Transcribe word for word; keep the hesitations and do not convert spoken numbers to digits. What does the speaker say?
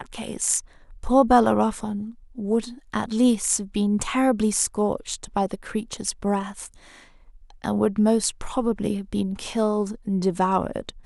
that case, poor Bellerophon would at least have been terribly scorched by the creature's breath, and would most probably have been killed and devoured.